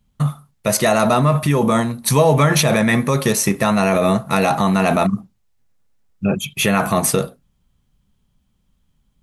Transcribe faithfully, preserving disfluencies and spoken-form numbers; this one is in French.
Parce qu'Alabama puis Auburn. Tu vois, Auburn, je savais même pas que c'était en Alabama, à la- en Alabama. Là, Je je viens d'apprendre ça.